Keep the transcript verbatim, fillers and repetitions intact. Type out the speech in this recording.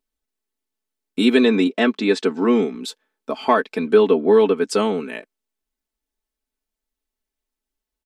Even in the emptiest of rooms, the heart can build a world of its own.